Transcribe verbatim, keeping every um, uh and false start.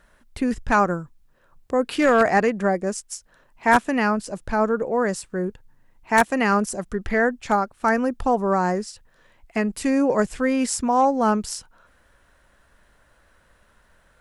Tooth powder. Procure at a druggist's half an ounce of powdered orris root, half an ounce of prepared chalk finely pulverized, and two or three small lumps